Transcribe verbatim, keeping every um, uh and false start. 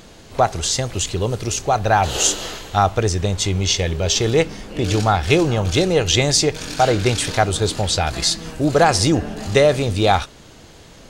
quatrocentos quilômetros quadrados. A presidente Michelle Bachelet pediu uma reunião de emergência para identificar os responsáveis. O Brasil deve enviar